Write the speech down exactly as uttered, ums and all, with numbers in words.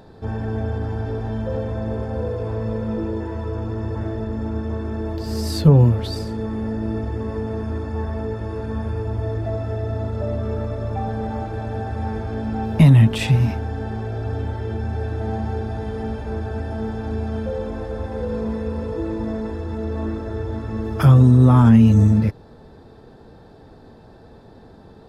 Source. Energy. Aligned.